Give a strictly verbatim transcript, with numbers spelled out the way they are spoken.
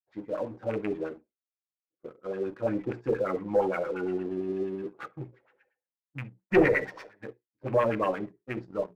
if you get on television, uh, can you just sit there and mull out, uh, this, to my mind, is not